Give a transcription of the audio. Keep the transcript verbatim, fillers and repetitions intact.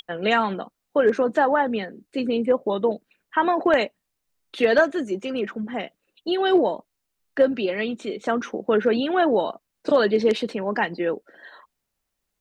能量的，或者说在外面进行一些活动，他们会觉得自己精力充沛，因为我跟别人一起相处，或者说因为我做了这些事情，我感觉